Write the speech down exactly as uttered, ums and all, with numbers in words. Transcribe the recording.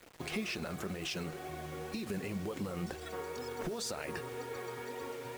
location information, even in woodland, poolside,